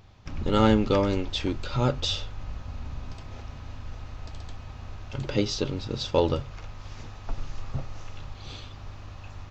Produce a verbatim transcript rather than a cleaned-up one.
and I'm going to cut and paste it into this folder.